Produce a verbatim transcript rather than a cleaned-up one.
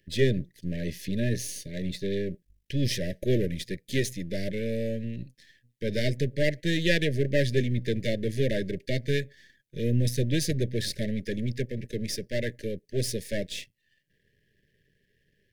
Gen, mai fines, ai niște tușe acolo, niște chestii, dar pe de altă parte, iar e vorba și de limite, într-adevăr, ai dreptate, mă străduiesc să depășesc anumite limite pentru că mi se pare că poți să faci